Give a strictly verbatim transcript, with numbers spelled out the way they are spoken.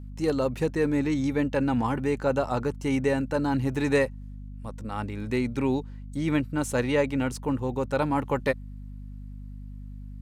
ವ್ಯಕ್ತಿಯ ಲಭ್ಯತೆಯ ಮೇಲೆ ಈವೆಂಟನ್ನ ಮಾಡ್ಬೇಕಾದ ಅಗತ್ಯ ಇದೆ ಅಂತ ನಾನ್ ಹೆದ್ರಿದೆ ಮತ್ ನಾನ್ ಇಲ್ದೇ ಇದ್ರೂ ಈವೆಂಟ್ನ ಸರ್ಯಾಗಿ ನಡ್ಸ್ಕೊಂಡ್ ಹೋಗೋ ತರ ಮಾಡ್ಕೊಟ್ಟೆ.